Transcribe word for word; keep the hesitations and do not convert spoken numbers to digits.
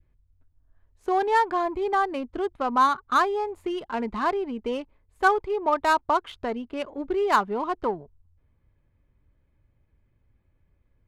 સોનિયા ગાંધીના નેતૃત્વમાં આઈએનસી અણધારી રીતે સૌથી મોટા પક્ષ તરીકે ઉભરી આવ્યો હતો.